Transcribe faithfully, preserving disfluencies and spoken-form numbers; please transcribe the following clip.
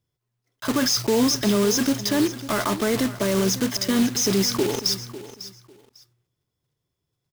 Public schools in Elizabethton are operated by Elizabethton City Schools.